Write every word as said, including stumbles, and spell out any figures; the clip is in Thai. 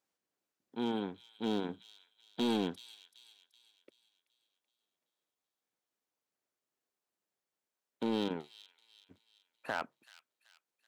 อืม อืม อืม อืม ครับ